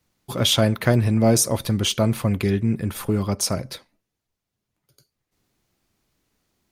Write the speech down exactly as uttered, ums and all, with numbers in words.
Auch erscheint kein Hinweis auf den Bestand von Gilden in früherer Zeit.